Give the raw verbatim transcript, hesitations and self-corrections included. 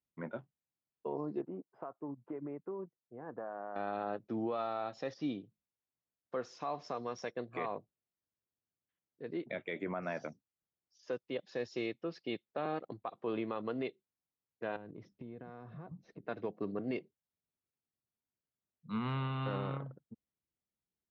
Meta? Oh, jadi satu game itu ya ada dua sesi, first half sama second Oke. half. Jadi Ya, kayak gimana itu? setiap sesi itu sekitar empat puluh lima menit dan istirahat sekitar dua puluh menit. Nah, Hmm,